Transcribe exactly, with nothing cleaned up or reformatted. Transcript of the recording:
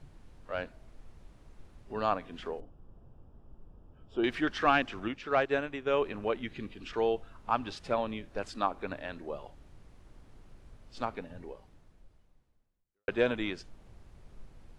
right? We're not in control. So if you're trying to root your identity, though, in what you can control, I'm just telling you that's not going to end well. It's not going to end well. Your identity is